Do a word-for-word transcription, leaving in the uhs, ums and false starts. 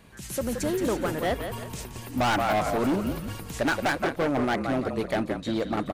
សូមអញ្ជើញលោកវណ្ណរិទ្ធបានអរគុណគណៈបកប្រជុំអំណាចក្នុងប្រទេសកម្ពុជាបាន